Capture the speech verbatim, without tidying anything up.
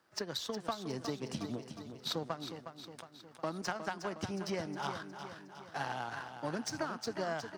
这个说方言这个题目，说方言，我们常常会听见啊，呃，我们知道这个